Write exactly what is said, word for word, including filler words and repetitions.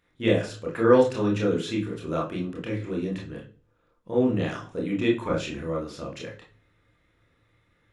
Yes, but girls tell each other secrets without being particularly intimate. Own now that you did question her on the subject.